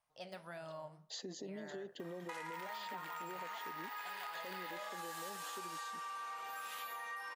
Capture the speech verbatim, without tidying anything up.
Ces émigrés tenant dans la monarchie du pouvoir absolu craignent l'effondrement de celui-ci.